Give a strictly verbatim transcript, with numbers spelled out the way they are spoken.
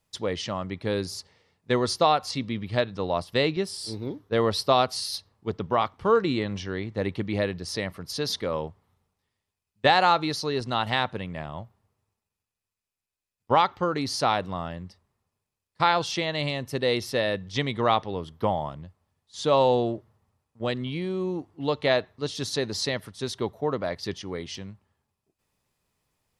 this way, Sean, because there was thoughts he'd be headed to Las Vegas. Mm-hmm. There was thoughts with the Brock Purdy injury that he could be headed to San Francisco. That obviously is not happening now. Brock Purdy's sidelined. Kyle Shanahan today said Jimmy Garoppolo's gone. So when you look at, let's just say, the San Francisco quarterback situation,